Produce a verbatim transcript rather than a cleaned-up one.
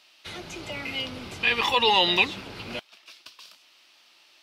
Gaat hij daarmee niet? Even gordel onder.